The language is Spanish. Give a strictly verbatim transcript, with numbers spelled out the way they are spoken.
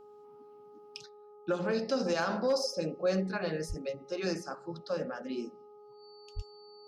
Los restos de ambos se encuentran en el Cementerio de San Justo de Madrid.